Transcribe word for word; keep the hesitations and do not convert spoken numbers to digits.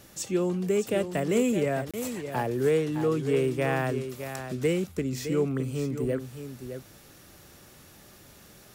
De Cataleya, al verlo llegar de prisión, mi gente, ya